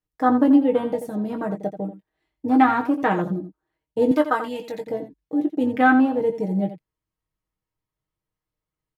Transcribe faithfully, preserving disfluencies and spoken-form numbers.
Company വിടേണ്ട സമയമടുത്തപ്പോൾ ഞാൻ ആകെ തളർന്നു. എന്റെ പണി ഏറ്റെടുക്കാൻ ഒരു പിൻഗാമിയെ വരെ തിരഞ്ഞെടുത്തു.